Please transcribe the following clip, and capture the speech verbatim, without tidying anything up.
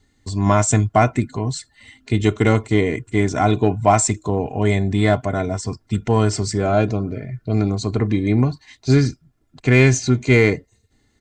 más empáticos, que yo creo que, que es algo básico hoy en día para el tipo de sociedades donde, donde nosotros vivimos. Entonces, ¿crees tú que